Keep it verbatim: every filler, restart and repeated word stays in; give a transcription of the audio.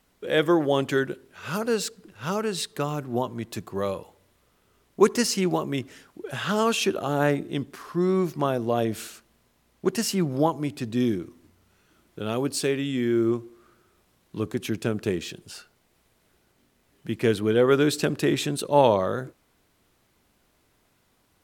ever wondered, how does how does God want me to grow? What does he want me? How should I improve my life? What does he want me to do? Then I would say to you, look at your temptations. Because whatever those temptations are,